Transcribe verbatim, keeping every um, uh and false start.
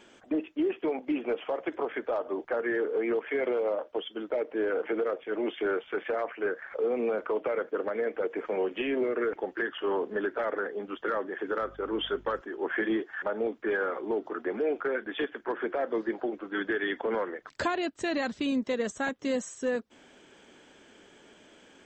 Deci este un business foarte profitabil care îi oferă posibilitatea Federației Ruse să se afle în căutarea permanentă a tehnologiilor. Complexul militar industrial din Federația Rusă poate oferi mai multe locuri de muncă, deci este profitabil din punctul de vedere economic. Care țări ar fi interesate să